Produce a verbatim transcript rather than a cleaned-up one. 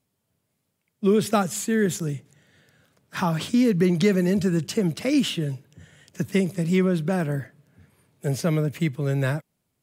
Lewis thought seriously how he had been given into the temptation to think that he was better than some of the people in that